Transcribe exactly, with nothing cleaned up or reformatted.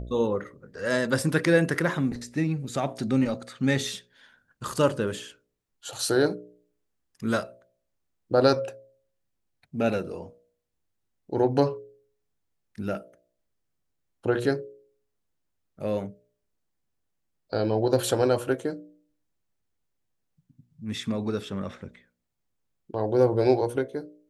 ثور. آه بس انت كده انت كده حمستني وصعبت الدنيا اكتر. ماشي، اخترت يا باشا. شخصية. لا. بلد. بلد اه. أوروبا. لا. أفريقيا. اه. آه، موجودة في شمال أفريقيا. مش موجودة في شمال افريقيا. موجودة في جنوب أفريقيا.